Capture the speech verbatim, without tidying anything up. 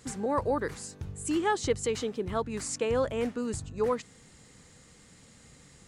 more orders. See how ShipStation can help you scale and boost your